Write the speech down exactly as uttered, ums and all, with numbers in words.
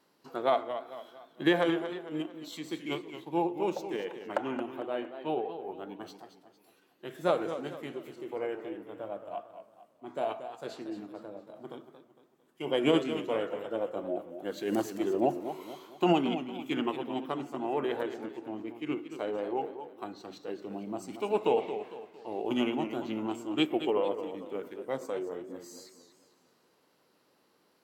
だが礼拝に出席を通して、まあ、祈りの課題となりました。今朝はですね、継続して来られている方々、また久しぶりの方々、また教会行事に来られた方々もいらっしゃいますけれども、共に生きる誠の神様を礼拝することのできる幸いを感謝したいと思います。一言お祈りもなじみますので、心を合わせていただければ幸いです。